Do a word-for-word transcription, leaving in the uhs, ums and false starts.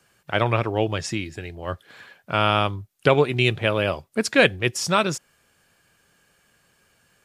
I don't know how to roll my C's anymore. Um, double Indian Pale Ale. It's good. It's not as